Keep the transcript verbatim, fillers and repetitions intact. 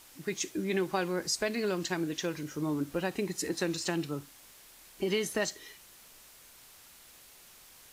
which, you know, while we're spending a long time with the children for a moment, but I think it's, it's understandable, it is that